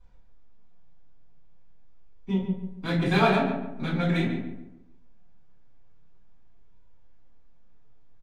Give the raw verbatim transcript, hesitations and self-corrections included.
Sí, que se vaya, no, no creí.